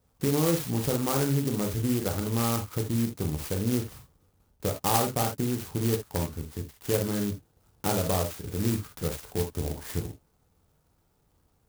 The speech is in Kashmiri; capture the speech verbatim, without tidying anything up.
तीनों मुसलमानों के मजहबी रहनुमा, खतीब तो मुसन्निफ तो आल पार्टी हुरियत कॉन्फ्रेंस चेयरमैन अल अब्बास रिलीफ ट्रस्ट को शुरू